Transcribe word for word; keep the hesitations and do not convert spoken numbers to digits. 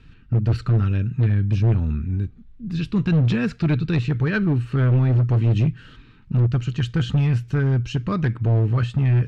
doskonale brzmią. Zresztą ten jazz, który tutaj się pojawił w mojej wypowiedzi, no to przecież też nie jest przypadek, bo właśnie